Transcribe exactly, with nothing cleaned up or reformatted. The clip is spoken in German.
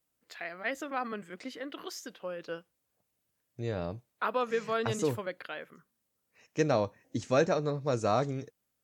Teilweise war man wirklich entrüstet heute. Ja. Aber wir wollen ja Ach so. nicht vorweggreifen. Genau. Ich wollte auch noch mal sagen,